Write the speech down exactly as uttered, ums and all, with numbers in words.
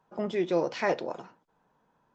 工具就太多了。